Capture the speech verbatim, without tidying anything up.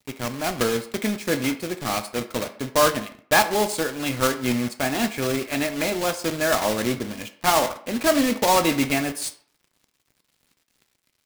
become members to contribute to the cost of collective bargaining. That will certainly hurt unions financially, and it may lessen their already diminished power. Income inequality began its